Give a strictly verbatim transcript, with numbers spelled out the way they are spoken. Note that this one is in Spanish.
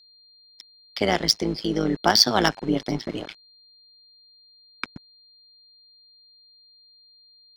Queda restringido el paso a la cubierta inferior.